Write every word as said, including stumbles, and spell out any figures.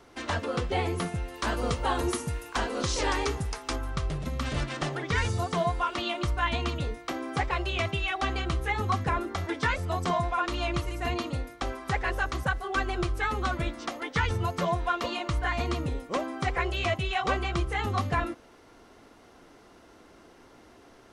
I will dance, I will bounce, I will shine. Rejoice not over me and Mister Enemy. Second day, day when they meet and go come. Rejoice not over me and Missus Enemy. Second suffer suffer when they meet and go rich. Rejoice not over me and Mister Enemy. Second day, day when they meet and go come.